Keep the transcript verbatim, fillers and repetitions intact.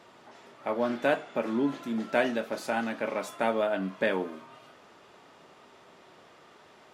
Aguantat per l'últim tall de façana que restava en peu.